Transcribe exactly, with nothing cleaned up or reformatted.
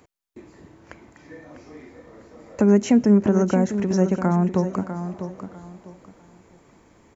так зачем ты мне предлагаешь привязать аккаунт okko